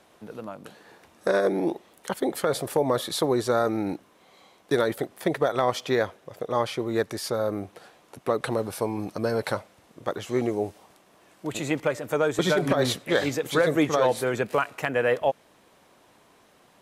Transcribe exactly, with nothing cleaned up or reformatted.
at the moment? Um, I think first and foremost, it's always, um, you know, you think, think about last year. I think last year we had this, um, the bloke come over from America about this renewal. Which is in place, and for those who don't know, yeah, is that for every job there is a black candidate.